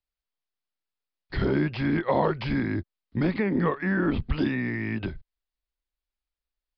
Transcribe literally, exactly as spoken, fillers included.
K G R G, making your ears bleed.